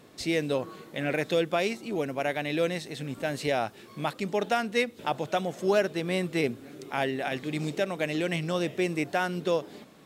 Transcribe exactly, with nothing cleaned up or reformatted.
Siendo en el resto del país y bueno, para Canelones es una instancia más que importante. Apostamos fuertemente al, al turismo interno. Canelones no depende tanto